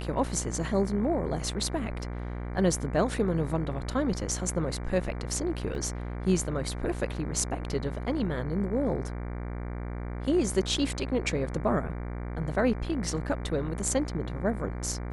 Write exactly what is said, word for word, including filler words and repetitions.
offices are held in more or less respect, and as the Belfryman of Vondervotteimittis has the most perfect of sinecures, he is the most perfectly respected of any man in the world. He is the chief dignitary of the borough, and the very pigs look up to him with a sentiment of reverence,